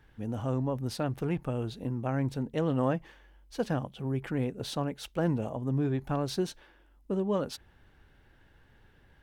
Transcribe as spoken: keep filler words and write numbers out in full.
in the home of the Sanfilippos in Barrington, Illinois, set out to recreate the sonic splendor of the movie palaces with a well